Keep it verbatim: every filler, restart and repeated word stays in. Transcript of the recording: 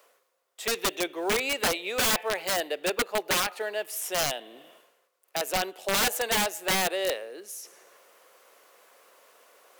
To the degree that you apprehend a biblical doctrine of sin, as unpleasant as that is,